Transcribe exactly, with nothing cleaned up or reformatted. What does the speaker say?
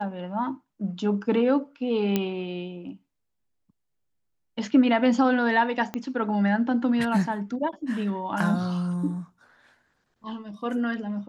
La verdad, yo creo que... Es que mira, he pensado en lo del ave que has dicho, pero como me dan tanto miedo las alturas, digo, a lo, ah. a lo mejor no es la mejor